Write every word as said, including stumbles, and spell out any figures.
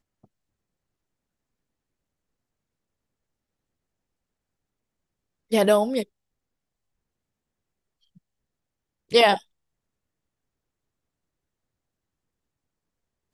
Dạ đúng vậy. Dạ.